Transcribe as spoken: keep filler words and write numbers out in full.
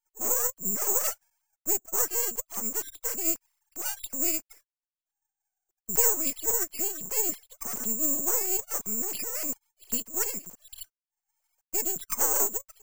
reported on the study last week. Their research is based on a new way of measuring heat waves. It is called